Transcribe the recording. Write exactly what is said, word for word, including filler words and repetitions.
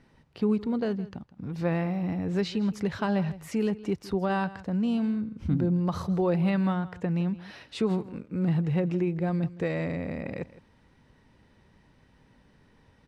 כי הוא התמודד איתה. וזה שהיא מצליחה להציל את יצוריה הקטנים, במחבואיהם הקטנים, שוב, מהדהד לי גם את...